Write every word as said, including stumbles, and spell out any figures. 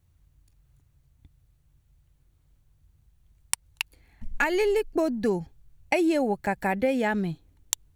Alilikpo do eye wòkaka ɖe yame.